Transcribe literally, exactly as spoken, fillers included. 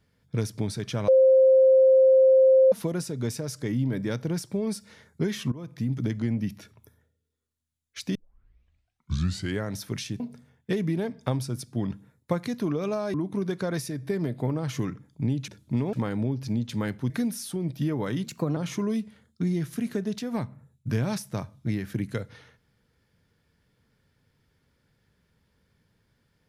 răspunse cealaltă. Fără să găsească imediat răspuns, își luă timp de gândit. Știi? Zise ea în sfârșit. Ei bine, am să-ți spun. Pachetul ăla e lucru de care se teme conașul. Nici nu mai mult, nici mai puțin. Când sunt eu aici, conașului îi e frică de ceva. De asta îi e frică.